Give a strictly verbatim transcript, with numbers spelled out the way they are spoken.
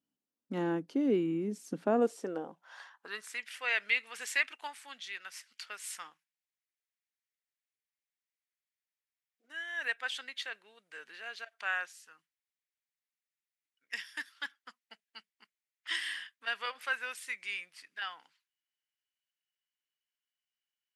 Ah, que isso, fala assim não. A gente sempre foi amigo, você sempre confundia na situação. Nada, é apaixonite aguda, já já passa. Mas vamos fazer o seguinte, não.